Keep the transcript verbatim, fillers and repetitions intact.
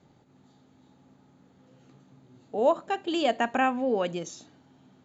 ох как лето проводишь